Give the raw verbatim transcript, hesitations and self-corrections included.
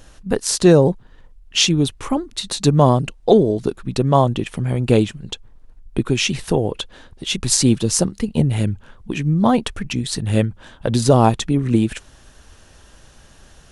But still, she was prompted to demand all that could be demanded from her engagement, because she thought that she perceived as something in him which might produce in him a desire to be relieved